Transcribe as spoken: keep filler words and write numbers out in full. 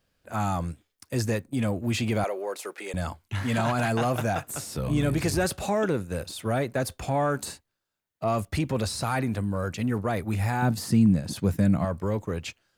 um, is that, you know, we should give out awards for P and L, you know, and I love that, so you know, amazing. Because that's part of this, right? That's part of people deciding to merge. And you're right. We have seen this within our brokerage.